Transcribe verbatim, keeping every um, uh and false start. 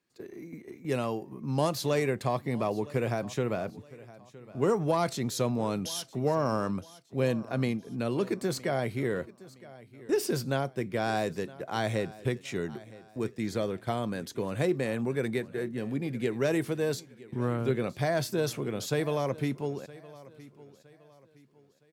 you know, months later talking about what could have happened, should have happened. We're watching someone squirm when, I mean, now look at this guy here. This is not the guy that I had pictured with these other comments going, hey, man, we're going to get, you know, we need to get ready for this. Right. They're going to pass this. We're going to save a lot of people.